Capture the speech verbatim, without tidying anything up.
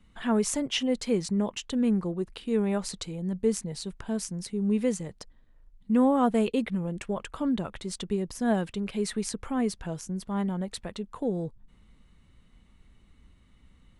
how essential it is not to mingle with curiosity in the business of persons whom we visit, nor are they ignorant what conduct is to be observed in case we surprise persons by an unexpected call.